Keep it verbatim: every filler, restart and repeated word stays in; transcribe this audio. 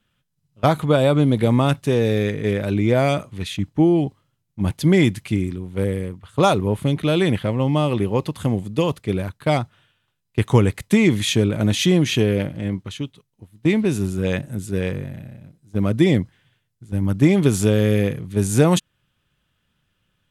רק בעיה במגמת אה, אה, עלייה ושיפור מתמיד, כאילו, ובכלל, באופן כללי, אני חייב לומר, לראות אתכם עובדות כלהקה, כקולקטיב של אנשים שהם פשוט עובדים בזה, זה, זה, זה מדהים. זה מדהים, וזה, וזה מה ש...